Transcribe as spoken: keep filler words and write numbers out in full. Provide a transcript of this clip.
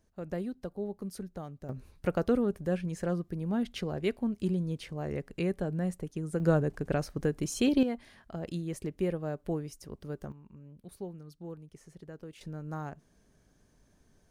дают такого консультанта, про которого ты даже не сразу понимаешь, человек он или не человек. И это одна из таких загадок как раз вот этой серии. И если первая повесть вот в этом условном сборнике сосредоточена на